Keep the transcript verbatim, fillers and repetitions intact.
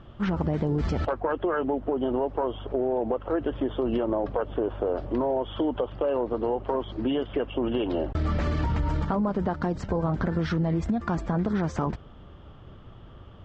Жағдайда өтеді. Прокуратура был поднят вопрос об открытости судебного процесса, но суд оставил этот вопрос без обсуждения. Алматыда қайтыс болған қырғыз журналистіне қастандық жасалды.